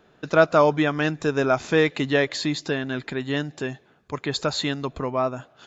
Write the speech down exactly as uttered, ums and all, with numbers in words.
Se trata obviamente de la fe que ya existe en el creyente, porque está siendo probada.